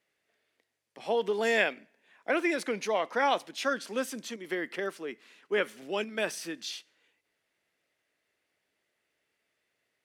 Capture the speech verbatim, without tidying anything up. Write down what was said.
Behold the Lamb. I don't think that's going to draw crowds, but church, listen to me very carefully. We have one message